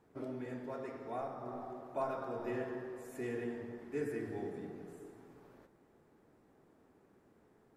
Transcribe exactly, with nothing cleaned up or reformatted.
momento adequado para poder serem desenvolvidas.